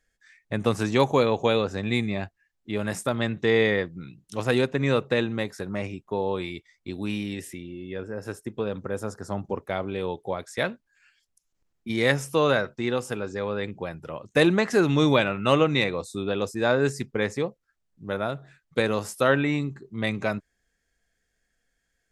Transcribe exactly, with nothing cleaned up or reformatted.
Entonces yo juego juegos en línea y honestamente, mm, o sea, yo he tenido Telmex en México y, y Wiz y ese, ese tipo de empresas que son por cable o coaxial. Y esto de a tiro se las llevo de encuentro. Telmex es muy bueno, no lo niego, sus velocidades y precio, ¿verdad? Pero Starlink me encanta.